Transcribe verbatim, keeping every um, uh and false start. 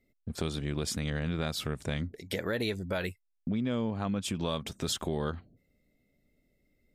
if those of you listening are into that sort of thing. Get ready, everybody. We know how much you loved the score.